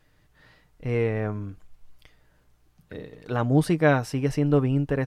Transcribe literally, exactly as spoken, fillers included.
Eh, eh, la música sigue siendo bien interesante.